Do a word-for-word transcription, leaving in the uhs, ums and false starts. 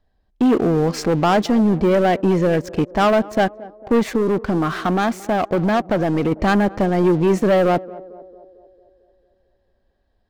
i u oslobađanju dijela izraelskih talaca koji su u rukama Hamasa od napada militanata na jug Izraela